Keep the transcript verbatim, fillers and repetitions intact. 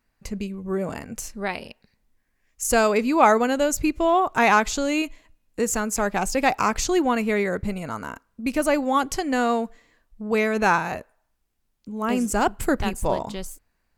to be ruined. Right. So if you are one of those people, I actually, this sounds sarcastic, I actually want to hear your opinion on that, because I want to know where that lines up for people. That's just